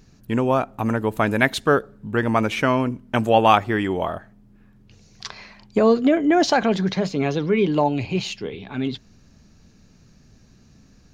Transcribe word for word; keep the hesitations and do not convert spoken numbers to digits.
you know what? I'm going to go find an expert, bring them on the show, and voila, here you are. Yeah, well, neuro- neuropsychological testing has a really long history. I mean, it's